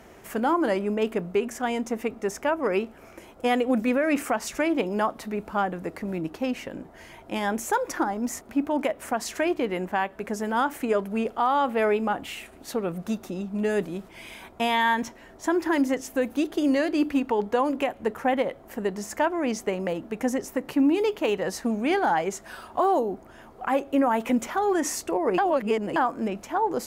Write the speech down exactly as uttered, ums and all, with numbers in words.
phenomena. You make a big scientific discovery, and it would be very frustrating not to be part of the communication. And sometimes people get frustrated, in fact, because in our field we are very much sort of geeky, nerdy, and sometimes it's the geeky, nerdy people don't get the credit for the discoveries they make, because it's the communicators who realize, oh, I, you know, I can tell this story. Oh, again, out and they tell the